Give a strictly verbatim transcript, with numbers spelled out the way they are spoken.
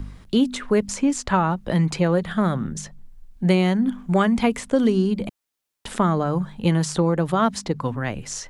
Each whips his top until it hums. Then one takes the lead and follow in a sort of obstacle race.